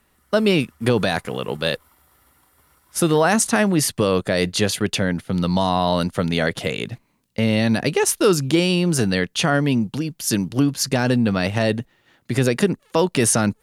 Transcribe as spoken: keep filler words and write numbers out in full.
let me go back a little bit. So the last time we spoke, I had just returned from the mall and from the arcade. And I guess those games and their charming bleeps and bloops got into my head because I couldn't focus on